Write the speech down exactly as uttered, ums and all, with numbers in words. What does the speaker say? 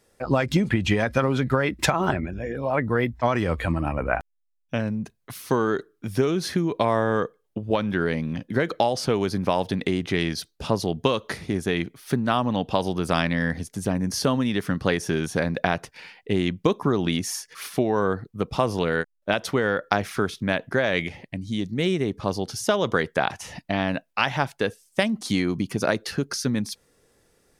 Like you, P G, I thought it was a great time and a lot of great audio coming out of that. And for those who are wondering, Greg also was involved in A J's puzzle book. He's a phenomenal puzzle designer. He's designed in so many different places. And at a book release for The Puzzler, that's where I first met Greg, and he had made a puzzle to celebrate that. And I have to thank you because I took some inspiration